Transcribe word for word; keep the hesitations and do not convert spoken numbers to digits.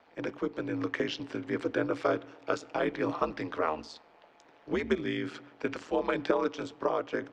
and equipment in locations that we have identified as ideal hunting grounds. We believe that the former intelligence project